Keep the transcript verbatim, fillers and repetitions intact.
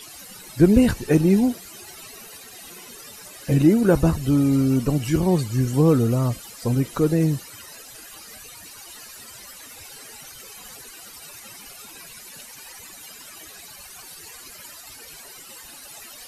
de merde, elle est où? Elle est où la barre de d'endurance du vol là? Sans déconner.